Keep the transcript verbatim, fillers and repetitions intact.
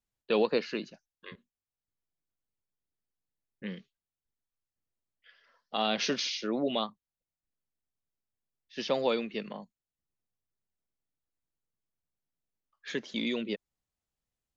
对，我可以试一下。嗯，啊、是食物吗？是生活用品吗？是体育用品？